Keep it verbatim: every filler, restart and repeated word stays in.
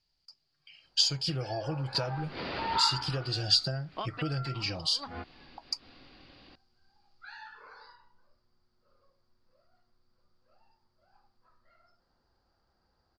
Ce qui le rend redoutable, c'est qu'il a des instincts et peu d'intelligence.